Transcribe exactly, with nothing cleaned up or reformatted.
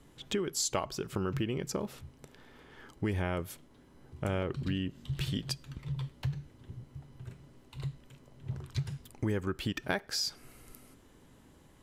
two, it stops it from repeating itself. We have uh, repeat. We have repeat x.